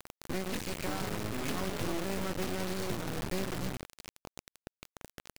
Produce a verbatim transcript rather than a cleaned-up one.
verificare, è un problema della Lega, per